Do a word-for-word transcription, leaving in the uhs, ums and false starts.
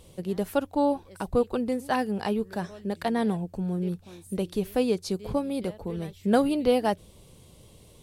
Da farko akwai kundin tsarin ayyuka na ƙananan hukumomi da ke fayyace komai da komai nauyin da ya